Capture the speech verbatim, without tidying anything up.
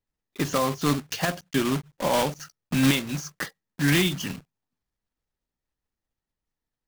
is also the capital of Minsk region.